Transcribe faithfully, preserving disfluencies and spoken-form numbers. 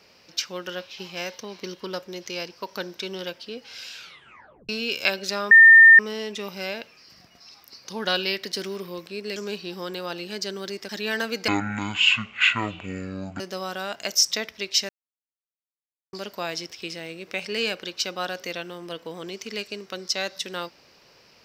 छोड़ रखी है तो बिल्कुल अपनी तैयारी को कंटिन्यू रखिए कि एग्ज़ाम में जो है थोड़ा लेट जरूर होगी, लेकिन में ही होने वाली है जनवरी तक। हरियाणा विद्यालय शिक्षा बोर्ड द्वारा एचटेट परीक्षा नवंबर को आयोजित की जाएगी। पहले यह परीक्षा बारह तेरह नवंबर को होनी थी, लेकिन पंचायत चुनाव